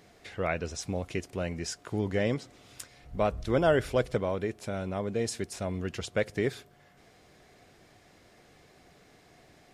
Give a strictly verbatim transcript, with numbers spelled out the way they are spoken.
right, as a small kid playing these cool games. But when I reflect about it uh, nowadays with some retrospective,